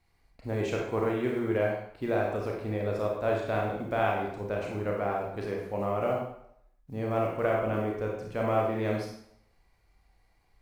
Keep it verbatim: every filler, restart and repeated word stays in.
Na és akkor a jövőre ki lehet az, akinél ez a touchdown beállítódás újra beáll középvonalra. Nyilván a korábban említett Jamal Williams